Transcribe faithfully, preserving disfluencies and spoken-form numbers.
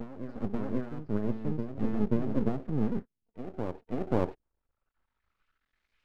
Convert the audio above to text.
about your operations and ideas about the work. Step up, step up.